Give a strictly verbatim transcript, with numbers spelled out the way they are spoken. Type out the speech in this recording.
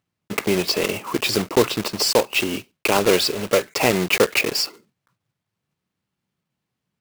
community, which is important in Sochi, gathers in about ten churches.